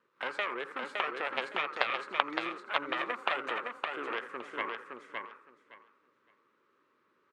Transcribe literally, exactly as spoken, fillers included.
As a reference photo has no text, I'm using another photo to reference from.